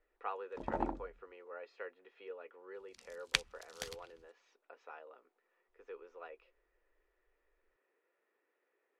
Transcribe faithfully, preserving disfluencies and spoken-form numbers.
probably the turning point for me where I started to feel like really terrible for everyone in this asylum, because it was like,